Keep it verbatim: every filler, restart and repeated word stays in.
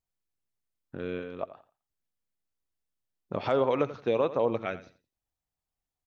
آه لا. لو حابب اقول لك اختيارات اقول لك عادي.